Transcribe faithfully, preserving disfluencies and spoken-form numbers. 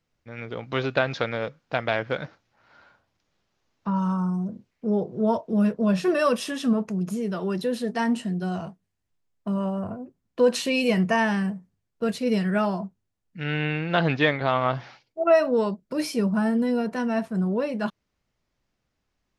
那那种不是单纯的蛋白粉。啊，我我我我是没有吃什么补剂的，我就是单纯的，呃，多吃一点蛋，多吃一点肉，嗯，那很健康啊。因为我不喜欢那个蛋白粉的味道。